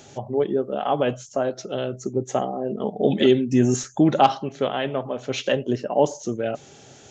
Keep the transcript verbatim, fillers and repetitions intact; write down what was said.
auch nur ihre Arbeitszeit äh, zu bezahlen, um ja. eben dieses Gutachten für einen nochmal verständlich auszuwerten.